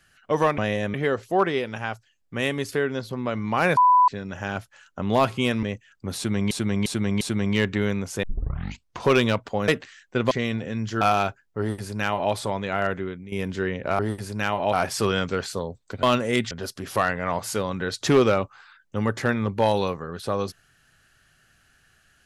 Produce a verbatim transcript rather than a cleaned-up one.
Over on Miami here, forty-eight and a half. Miami's favored in this one by minus and a half. I'm locking in me. I'm assuming, assuming, assuming, assuming you're doing the same, putting up points. The chain injury, uh, where he's now also on the I R due to a knee injury. Uh, where he's now all, I still think they're still on age, just be firing on all cylinders. Tua though, no more turning the ball over. We saw those